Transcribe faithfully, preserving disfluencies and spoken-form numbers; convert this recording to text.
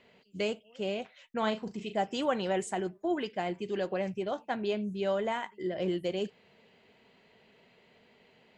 de que no hay justificativo a nivel salud pública. El título cuarenta y dos también viola el derecho